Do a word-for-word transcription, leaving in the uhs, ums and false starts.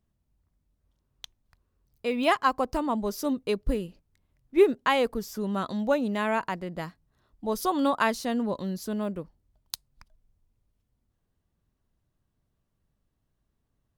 Ewia akɔtama bosom epue. Wim ayɛ kusuu ma mbɔ nyinara adeda. Bosom no ahyɛn wɔ nsu no do.